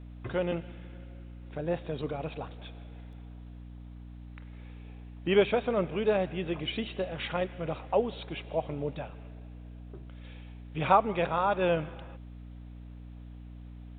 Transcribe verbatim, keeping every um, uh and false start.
können, verlässt er sogar das Land. Liebe Schwestern und Brüder, diese Geschichte erscheint mir doch ausgesprochen modern. Wir haben gerade